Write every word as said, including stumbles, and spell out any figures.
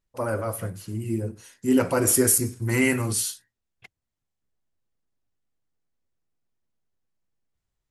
para levar a franquia, e ele aparecer assim menos.